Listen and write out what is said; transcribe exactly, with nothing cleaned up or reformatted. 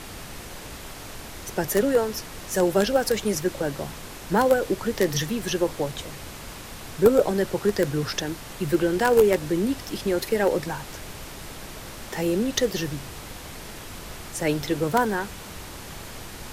Spacerując, zauważyła coś niezwykłego. Małe, ukryte drzwi w żywopłocie. Były one pokryte bluszczem i wyglądały, jakby nikt ich nie otwierał od lat. Tajemnicze drzwi. Zaintrygowana,